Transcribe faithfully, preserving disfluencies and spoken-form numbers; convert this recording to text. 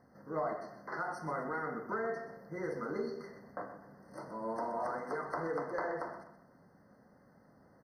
Right, that's my round of bread. Here's my leek. Oh, yep, here we go.